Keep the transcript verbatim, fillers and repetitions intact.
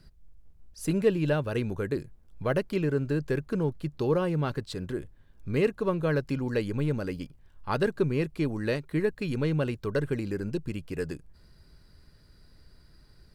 சிங்கலீலா வரைமுகடு வடக்கிலிருந்து தெற்கு நோக்கித் தோராயமாகச் சென்று மேற்கு வங்காளத்தில் உள்ள இமயமலையை அதற்கு மேற்கே உள்ள கிழக்கு இமயமலைத் தொடர்களிலிருந்து பிரிக்கிறது.